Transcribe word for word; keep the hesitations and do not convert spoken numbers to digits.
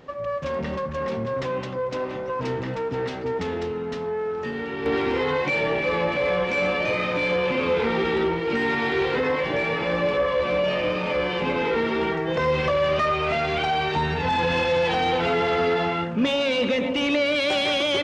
மேகத்திலே